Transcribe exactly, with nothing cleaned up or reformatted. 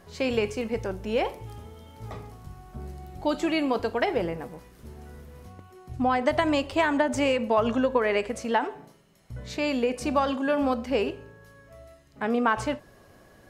সেই লেচির ভেতর দিয়ে কচুরির মতো করে বেলে নেব। ময়দাটা মেখে আমরা যে বলগুলো করে রেখেছিলাম সেই লেচি বলগুলোর মধ্যেই আমি মাছের